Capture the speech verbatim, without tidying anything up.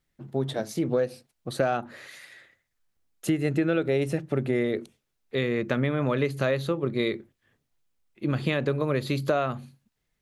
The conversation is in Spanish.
Pucha, sí, pues. O sea, sí, te entiendo lo que dices porque eh, también me molesta eso, porque imagínate un congresista.